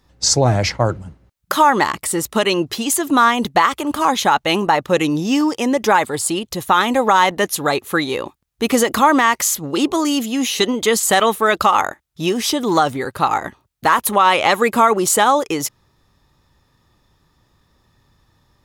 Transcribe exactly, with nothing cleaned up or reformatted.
slash Hartman. CarMax is putting peace of mind back in car shopping by putting you in the driver's seat to find a ride that's right for you. Because at CarMax, we believe you shouldn't just settle for a car. You should love your car. That's why every car we sell is